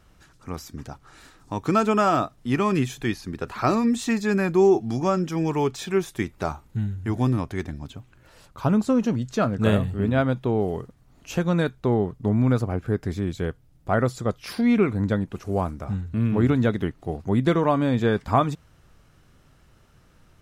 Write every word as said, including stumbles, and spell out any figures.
그렇습니다. 어, 그나저나 이런 이슈도 있습니다. 다음 시즌에도 무관중으로 치를 수도 있다. 음. 요거는 어떻게 된 거죠? 가능성이 좀 있지 않을까요? 네. 왜냐하면 또 최근에 또 논문에서 발표했듯이 이제 바이러스가 추위를 굉장히 또 좋아한다. 음. 뭐 이런 이야기도 있고 뭐 이대로라면 이제 다음 시